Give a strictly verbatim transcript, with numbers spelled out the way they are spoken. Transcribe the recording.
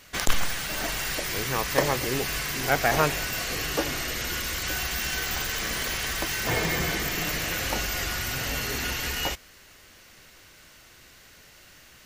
Mình học thấy học chữ một đã khỏe hơn.